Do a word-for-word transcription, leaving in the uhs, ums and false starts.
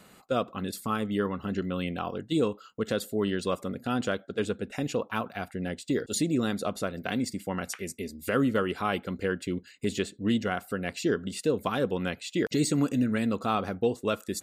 up on his five-year, one hundred million dollars deal, which has four years left on the contract, but there's a potential out after next year. So CeeDee Lamb's upside in dynasty formats is, is very, very high compared to his just redraft for next year, but he's still viable next year. Jason Witten and Randall Cobb have both left this